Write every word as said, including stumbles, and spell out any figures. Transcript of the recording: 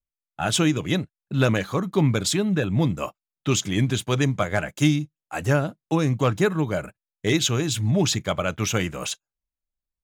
Has oído bien, la mejor conversión del mundo. Tus clientes pueden pagar aquí, allá o en cualquier lugar. Eso es música para tus oídos.